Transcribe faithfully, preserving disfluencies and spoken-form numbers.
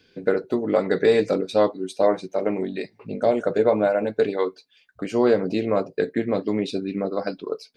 Temperatuur langeb eeltalve saabudes tavaliselt alla nulli ning algab ebamäärane periood, kui soojemad ilmad ja külmad lumised ilmad vahelduvad.